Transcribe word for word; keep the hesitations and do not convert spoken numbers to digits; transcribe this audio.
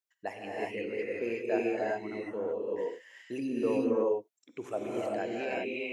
la gente te respeta, es un auto lindo, tu familia está bien.